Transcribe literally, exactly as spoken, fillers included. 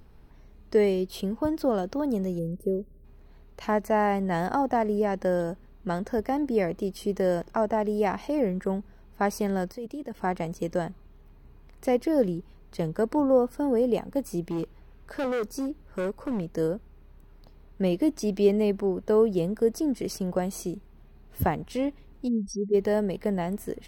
对群婚做了多年的研究。他在南澳大利亚的芒特甘比尔地区的澳大利亚黑人中发现了最低的发展阶段。在这里，整个部落分为两个级别，克洛基和库米德。每个级别内部都严格禁止性关系，反之，一级别的每个男子